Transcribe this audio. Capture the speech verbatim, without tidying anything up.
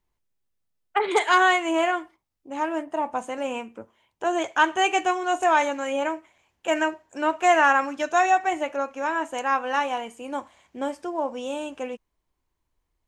Ay, dijeron, déjalo entrar para hacer el ejemplo. Entonces, antes de que todo el mundo se vaya, nos dijeron que no, no quedáramos. Yo todavía pensé que lo que iban a hacer era hablar y a decir, no, no estuvo bien, que lo